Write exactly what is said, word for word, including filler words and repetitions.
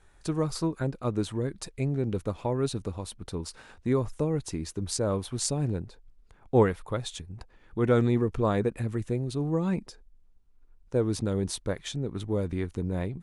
After Russell and others wrote to England of the horrors of the hospitals, the authorities themselves were silent, or if questioned, would only reply that everything was all right. There was no inspection that was worthy of the name,